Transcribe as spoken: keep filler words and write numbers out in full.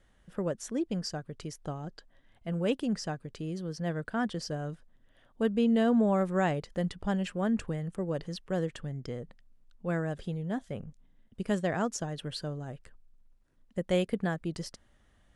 For what sleeping Socrates thought, and waking Socrates was never conscious of, would be no more of right than to punish one twin for what his brother twin did, whereof he knew nothing, because their outsides were so like, that they could not be distinguished.